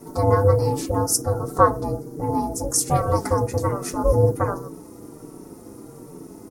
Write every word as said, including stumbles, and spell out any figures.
The nomination of school funding remains extremely controversial in the province.